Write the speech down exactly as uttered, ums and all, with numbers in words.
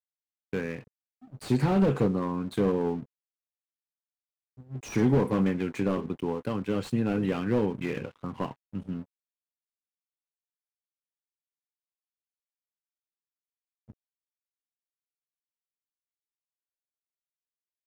对，其他的可能就水果方面就知道的不多，但我知道新西兰的羊肉也很好。嗯哼。